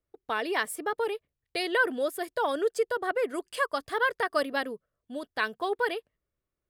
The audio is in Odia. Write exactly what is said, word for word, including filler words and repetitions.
ପାଳି ଆସିବା ପରେ ଟେଲର୍ ମୋ ସହିତ ଅନୁଚିତ ଭାବେ ରୁକ୍ଷ କଥାବାର୍ତ୍ତା କରିବାରୁ ମୁଁ ତାଙ୍କ ଉପରେ